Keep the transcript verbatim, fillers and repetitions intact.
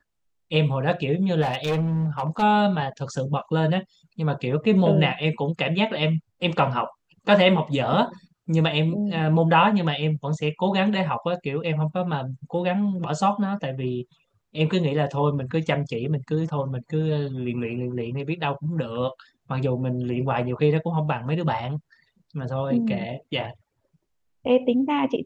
Em hồi đó kiểu như là em không có mà thật sự bật lên á, nhưng mà kiểu cái môn nào Ừ. em cũng cảm giác là em em cần học. Có thể em học dở nhưng mà em Ừ. à, môn đó nhưng mà em vẫn sẽ cố gắng để học á, kiểu em không có mà cố gắng bỏ sót nó, tại vì em cứ nghĩ là thôi mình cứ chăm chỉ, mình cứ thôi mình cứ luyện luyện luyện luyện thì biết đâu cũng được, mặc dù mình luyện hoài nhiều khi nó cũng không bằng mấy đứa bạn, mà Ừ. thôi kệ. Dạ. Ê, tính ra chị